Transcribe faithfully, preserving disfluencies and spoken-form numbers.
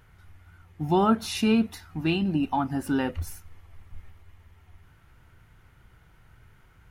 Words shaped vainly on his lips.